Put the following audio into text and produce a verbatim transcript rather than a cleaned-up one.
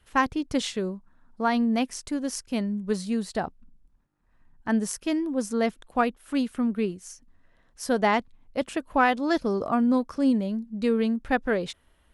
fatty tissue lying next to the skin was used up, and the skin was left quite free from grease, so that it required little or no cleaning during preparation.